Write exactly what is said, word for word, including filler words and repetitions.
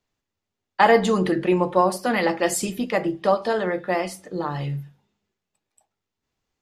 Ha raggiunto il primo posto nella classifica di Total Request Live.